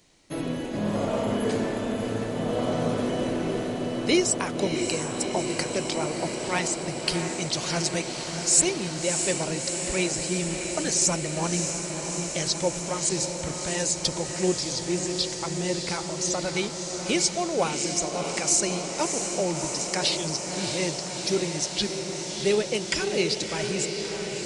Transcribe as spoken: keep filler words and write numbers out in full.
These are congregants of the Cathedral of Christ the King in Johannesburg, singing their favorite praise hymn on a Sunday morning as Pope Francis prepares to conclude his visit to America on Saturday. His followers in South Africa say out of all the discussions he had during his trip, they were encouraged by his